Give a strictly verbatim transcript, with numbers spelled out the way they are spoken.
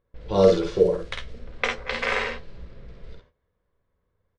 positive four.